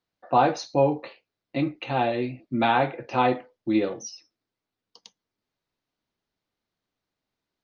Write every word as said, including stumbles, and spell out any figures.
Five-spoke Enkei mag type wheels.